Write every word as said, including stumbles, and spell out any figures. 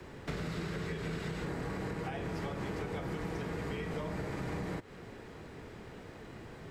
einundzwanzig, circa fünf Zentimeter.